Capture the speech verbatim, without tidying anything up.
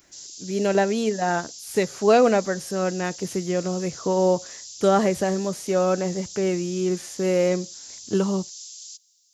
Vino la vida, se fue una persona, qué sé yo, nos dejó todas esas emociones, despedirse, los